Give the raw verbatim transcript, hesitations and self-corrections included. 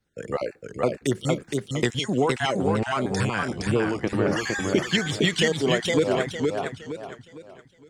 Right, right. If you if you if you work out one time, you go look at the mirror. You you can't you can't with